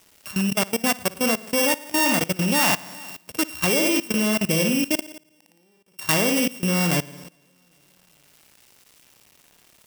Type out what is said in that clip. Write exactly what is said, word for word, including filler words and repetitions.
감자나 버터너트 같은 아이들은요, 특히 자연이 주는 냄새, 자연이 주는